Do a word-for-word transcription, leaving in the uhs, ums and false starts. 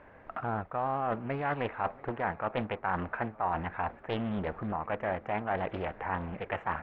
อ่าก็ไม่ยากเลยครับทุกอย่างก็เป็นไปตามขั้นตอนนะครับซึ่งเดี๋ยวคุณหมอก็จะแจ้งรายละเอียดทางเอกสาร